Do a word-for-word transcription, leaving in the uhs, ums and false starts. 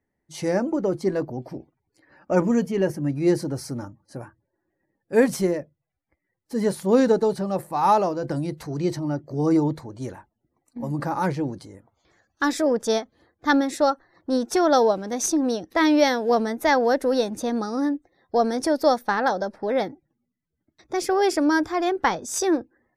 全部都进了国库，而不是进了什么约瑟的私囊，是吧？而且这些所有的都成了法老的，等于土地成了国有土地了。我们看二十五节，二十五节，他们说：“你救了我们的性命，但愿我们在我主眼前蒙恩，我们就做法老的仆人。”但是为什么他连百姓